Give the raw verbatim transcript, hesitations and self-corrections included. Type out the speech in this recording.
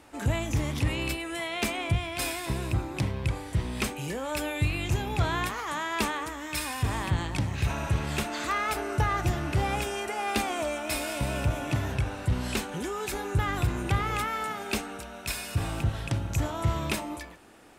Crazy dreaming, you're the reason why. Hiding by the baby, losing my mind. Don't